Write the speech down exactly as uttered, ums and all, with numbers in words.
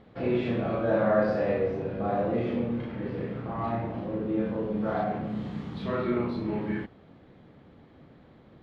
Of that R S A, is it a violation, or is it a crime, or a vehicle infraction? As far as we know, it's a motor vehicle.